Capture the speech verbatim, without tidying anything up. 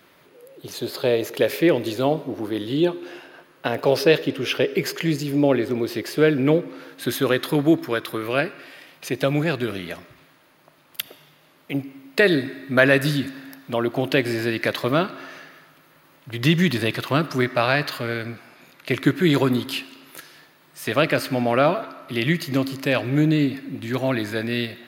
Il se serait esclaffé en disant, vous pouvez le lire, « Un cancer qui toucherait exclusivement les homosexuels, non, ce serait trop beau pour être vrai, c'est à mourir de rire. » Une telle maladie, dans le contexte des années quatre-vingts, du début des années quatre-vingts, pouvait paraître quelque peu ironique. C'est vrai qu'à ce moment-là, les luttes identitaires menées durant les années